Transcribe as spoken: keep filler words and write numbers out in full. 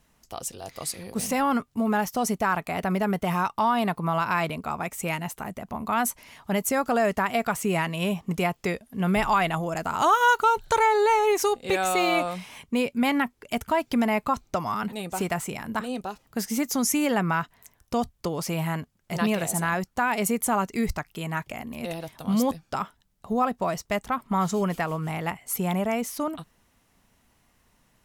tosi hyvin. Kun se on mun mielestä tosi tärkeää, mitä me tehdään aina, kun me ollaan äidin kanssa, vaikka Sienestä tai Tepon kanssa, on, että se, joka löytää eka sieniä, niin tietty, no me aina huudetaan, aah, konttorelle, suppiksi, Joo. niin mennä, että kaikki menee katsomaan Niinpä. sitä sientä. Niinpä. Koska sit sun silmä tottuu siihen, että miltä se sen. näyttää, ja sit sä alat yhtäkkiä näkee niitä. Ehdottomasti. Mutta huoli pois, Petra, mä oon suunnitellut meille sienireissun.